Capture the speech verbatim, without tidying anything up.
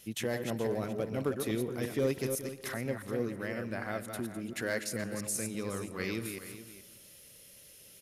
lead track number one, but number two, I feel like it's like kind of really random to have two lead tracks in one singular wave.